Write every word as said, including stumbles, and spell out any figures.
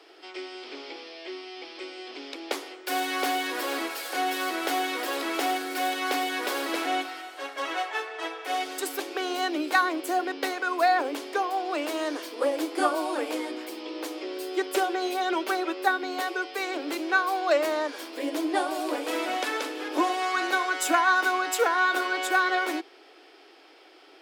Just look me in the eye and tell me, baby, where are you going? Where you going? You tell me in a way without me ever really knowing, really knowing. Oh, I know I try, know I try, know I try to.